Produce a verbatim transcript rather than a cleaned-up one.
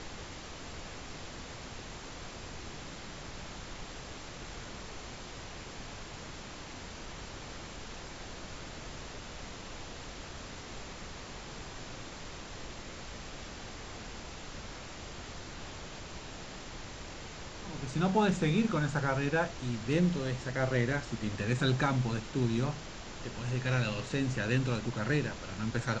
Si no podés seguir con esa carrera, y dentro de esa carrera, si te interesa el campo de estudio, te podés dedicar a la docencia dentro de tu carrera, para no empezar